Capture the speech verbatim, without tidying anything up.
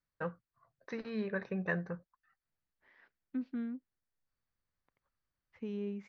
¿no? Sí, igual que Encanto. Ujú. Sí,